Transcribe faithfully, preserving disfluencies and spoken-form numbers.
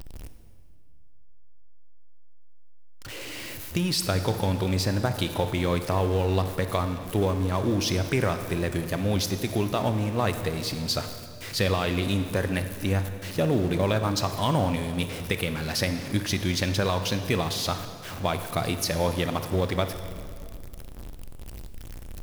Tiistai-kokoontumisen väki kopioi tauolla Pekan tuomia uusia piraattilevyjä muistitikulta omiin laitteisiinsa, selaili internettiä ja luuli olevansa anonyymi tekemällä sen yksityisen selauksen tilassa, vaikka itse ohjelmat vuotivat